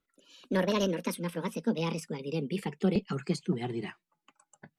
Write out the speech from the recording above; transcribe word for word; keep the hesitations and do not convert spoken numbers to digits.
Norberaren nortasuna frogatzeko beharrezkoak diren bi faktore aurkeztu behar dira.